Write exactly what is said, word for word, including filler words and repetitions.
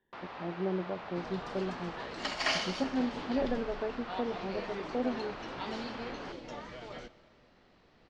إحنا لازمًا نبقى كويسين في كل حاجة، بس مش إحنا مش هنقدر نبقى كويسين في كل حاجة، فبالتالي هنخ هن